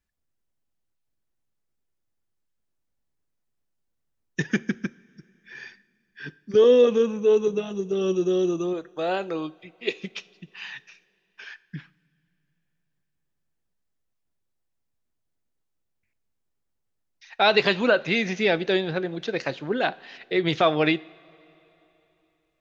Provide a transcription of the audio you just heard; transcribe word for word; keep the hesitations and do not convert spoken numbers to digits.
No, no, no, no, no, no, no, no, no, no, no, hermano. ¿Qué- qué- qué? Ah, de Hashbula. Sí, sí, sí, a mí también me sale mucho de Hashbula. Eh, mi favorito.